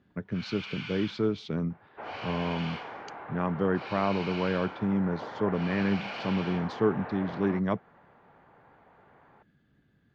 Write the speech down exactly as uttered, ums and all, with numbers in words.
a consistent basis. And um, you know, I'm very proud of the way our team has sort of managed some of the uncertainties leading up